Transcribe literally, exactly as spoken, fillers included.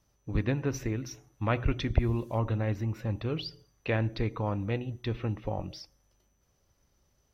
Within the cells, microtubule organizing centers can take on many different forms.